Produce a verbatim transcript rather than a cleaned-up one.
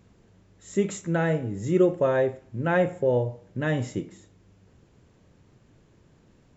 six nine zero five nine four nine six